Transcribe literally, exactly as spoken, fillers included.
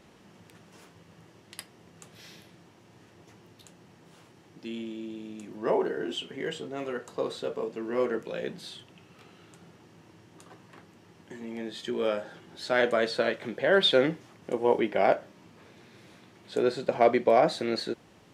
The rotors, here's another close-up of the rotor blades. And you can just do a side-by-side comparison of what we got. So this is the Hobby Boss, and this is